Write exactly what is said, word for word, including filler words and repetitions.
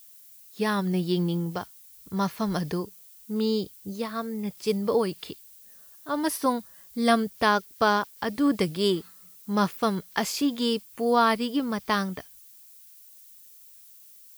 ꯌꯥꯝꯅ ꯌꯦꯡꯅꯤꯡꯕ ꯃꯐꯝ ꯑꯗꯨ ꯃꯤ ꯌꯥꯝꯅ ꯆꯤꯟꯕ ꯑꯣꯏꯈꯤ, ꯑꯃꯁꯨꯡ ꯂꯝꯇꯥꯛꯄ ꯑꯗꯨꯗꯒꯤ ꯃꯐꯝ ꯑꯁꯤꯒꯤ ꯄꯨꯋꯥꯔꯤꯒꯤ ꯃꯇꯥꯡꯗ